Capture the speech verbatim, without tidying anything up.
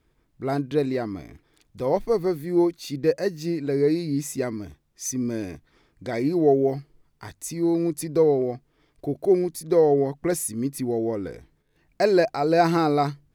blaadrelia me. Dɔwɔƒe veviwo tsi ɖe edzi le ʋeyiʋi sia me si me gaɣiwɔwɔ, atiwo ŋutidɔwɔwɔ, koko ŋutidɔwɔwɔ kple simiti wɔwɔ le. Ele alea hã la,